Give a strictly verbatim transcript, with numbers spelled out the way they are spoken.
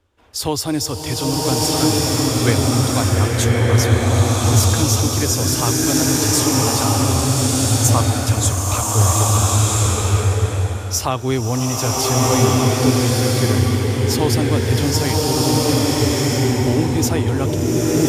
서산에서 대전으로 간 사람이 왜 엉뚱한 약초에 가서 으슥한 산길에서 사고가 났는지 설명하지 않으면 사고 장소를 바꿔야 했다. 사고의 원인이자 증거인 엉뚱한 물결을 서산과 대전 사이 도로를 보험회사에 연락했다.